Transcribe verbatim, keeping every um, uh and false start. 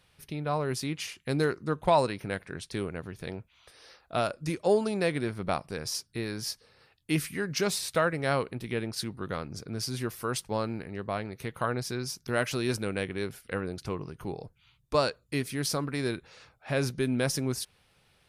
fifteen dollars each, and they're they're quality connectors too and everything. Uh, the only negative about this is if you're just starting out into getting super guns and this is your first one and you're buying the kick harnesses, there actually is no negative. Everything's totally cool. But if you're somebody that has been messing with